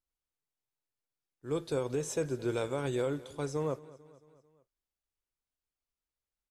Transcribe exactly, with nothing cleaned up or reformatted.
L'auteur décède de la variole trois ans après.